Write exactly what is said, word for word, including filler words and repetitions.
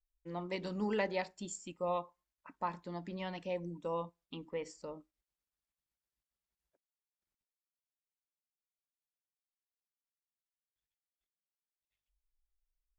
Non vedo nulla di artistico, a parte un'opinione che hai avuto in questo.